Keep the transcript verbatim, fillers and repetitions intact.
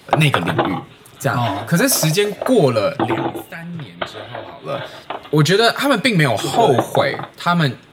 那个领域。这样，哦、可是时间过了两三年之后，好了，我觉得他们并没有后悔他们